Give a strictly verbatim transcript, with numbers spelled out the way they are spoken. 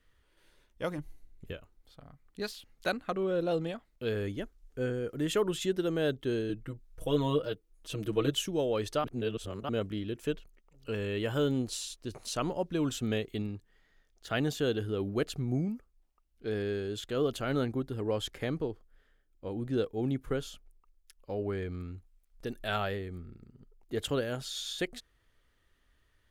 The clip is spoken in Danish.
Ja, okay. Ja. Så, yes. Dan, har du øh, lavet mere? Øh, ja. Øh, og det er sjovt, du siger det der med, at øh, du prøvede noget, at, som du var lidt sur over i starten, eller sådan, med at blive lidt fedt. Øh, jeg havde en, den samme oplevelse med en tegneserie, der hedder Wet Moon, øh, skrevet og tegnet af en gut, der hedder Ross Campbell, og udgivet af Oni Press. Og øh, den er, øh, jeg tror, det er seks